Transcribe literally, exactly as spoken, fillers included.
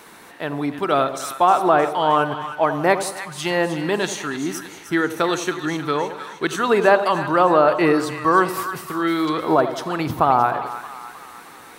And we put a spotlight on our Next Gen Ministries here at Fellowship Greenville, which really that umbrella is birth through like twenty-five.